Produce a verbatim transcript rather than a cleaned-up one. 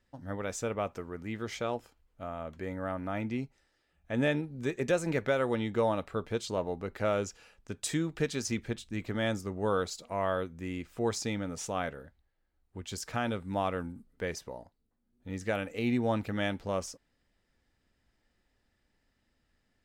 Remember what I said about the reliever shelf uh, being around ninety? And then th- it doesn't get better when you go on a per pitch level, because the two pitches he pitched, he commands the worst are the four seam and the slider, which is kind of modern baseball. And he's got an eighty-one command plus.